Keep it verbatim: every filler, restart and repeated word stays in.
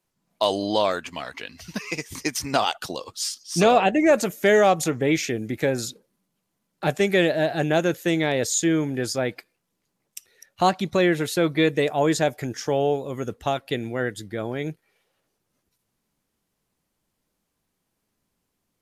a large margin. It's not close. So. No, I think that's a fair observation, because I think a, a, another thing I assumed is like hockey players are so good. They always have control over the puck and where it's going.